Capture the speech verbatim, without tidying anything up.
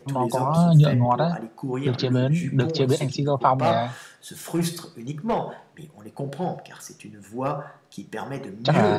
Tous Nó les hommes có se nhựa ngọt freinent á, pour aller được courir, chế le biến được chế jupon et biến thành ceux qui ne siro peuvent phong pas nè. se frustrent uniquement, mais on les comprend car c'est une voie qui permet de Chắc mieux là